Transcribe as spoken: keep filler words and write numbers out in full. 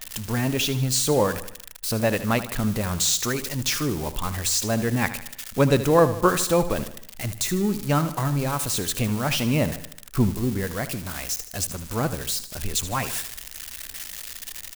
brandishing his sword so that it might come down straight and true upon her slender neck, when the door burst open and two young army officers came rushing in, whom Bluebeard recognized as the brothers of his wife.